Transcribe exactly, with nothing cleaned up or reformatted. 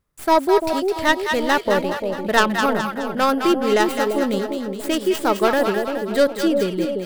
ସବୁ ଠିକ୍ ଠାକ୍ ହେଲା ପରେ ବ୍ରାହ୍ମଣ ନନ୍ଦୀ ବିଳାସକୁ ନେଇ ସେହି ଶଗଡ଼ରେ ଯୋଚି ଦେଲେ।